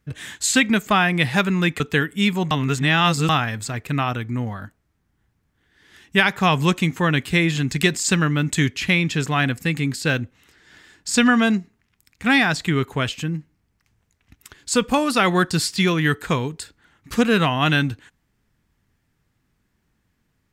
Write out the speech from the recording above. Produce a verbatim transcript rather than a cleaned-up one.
signifying a heavenly that their evil lives I cannot ignore. Yakov, looking for an occasion to get Zimmerman to change his line of thinking, said, Zimmerman, can I ask you a question? Suppose I were to steal your coat, put it on, and